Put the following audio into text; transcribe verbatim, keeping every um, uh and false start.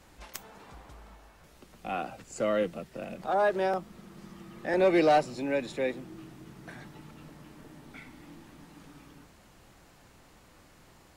Ah, sorry about that. All right, Meow. Hand over your license and registration.